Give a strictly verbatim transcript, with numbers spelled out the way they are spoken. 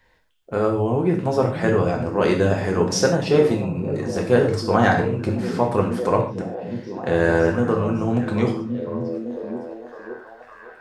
آه، ووجهة نظرك حلوة، يعني الرأي ده حلو، بس أنا شايف إن الذكاء الاصطناعي يعني ممكن في فترة من الفترات آه، نقدر نقول إن هو ممكن يخ